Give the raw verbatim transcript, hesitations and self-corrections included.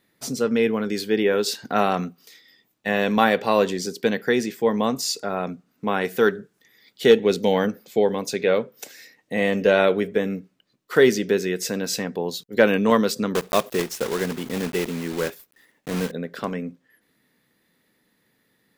Since I've made one of these videos, um, and my apologies, it's been a crazy four months. Um, my third kid was born four months ago, and uh, we've been crazy busy at Cygnus Samples. We've got an enormous number of updates that we're going to be inundating you with in the, in the coming